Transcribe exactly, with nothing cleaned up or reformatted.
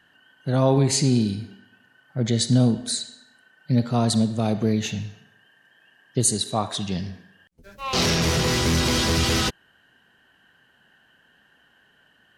that all we see are just notes in a cosmic vibration. This is Foxygen.